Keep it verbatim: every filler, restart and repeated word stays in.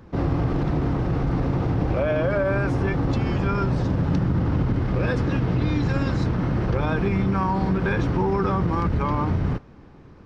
Plastic Jesus, plastic Jesus, riding on the dashboard of my car.